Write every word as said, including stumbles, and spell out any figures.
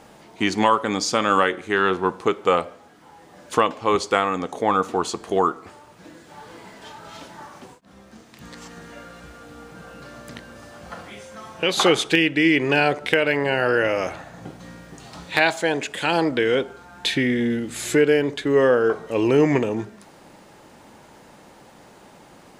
He's marking the center right here as we're put the front post down in the corner for support. S S T D now cutting our uh, half inch conduit to fit into our aluminum.